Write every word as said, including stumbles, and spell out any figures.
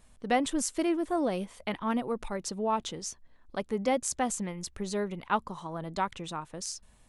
The bench was fitted with a lathe, and on it were parts of watches, like the dead specimens preserved in alcohol in a doctor's office.